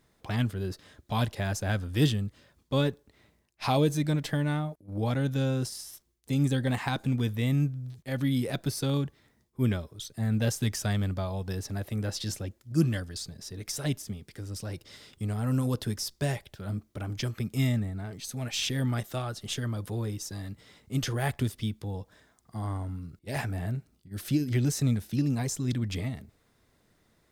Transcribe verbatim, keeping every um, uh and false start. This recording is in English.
plan for this podcast. I have a vision, but how is it going to turn out? What are the things that are going to happen within every episode? Who knows? And that's the excitement about all this. And I think that's just like good nervousness. It excites me because it's like, you know, I don't know what to expect, but I'm, but I'm jumping in and I just want to share my thoughts and share my voice and interact with people. Um, yeah, man, you're feel you're listening to Feeling Isolated with Jan.